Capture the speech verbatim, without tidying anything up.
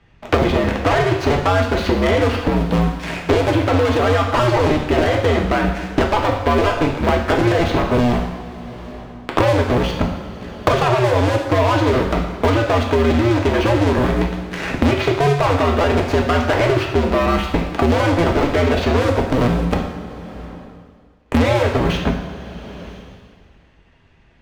Sen tarvitsee päästä sinne eduskuntaan. Eikä sitä voisi ajaa kansanliikkeellä eteenpäin ja pakottaa läpi vaikka yleislakolla. kolmetoista. Osa haluaa muuttaa asioita, osa taas tuuri julkinen sopurointi. Miksi kompaankaan tarvitsee päästä eduskuntaan asti, kun molempia voi tehdä sen ulkopuolelta? neljätoista.